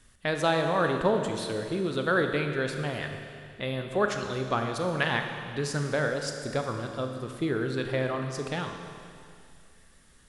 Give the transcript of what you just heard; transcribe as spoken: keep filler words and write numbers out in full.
As I have already told you, sir, he was a very dangerous man, and fortunately, by his own act, disembarrassed the government of the fears it had on his account.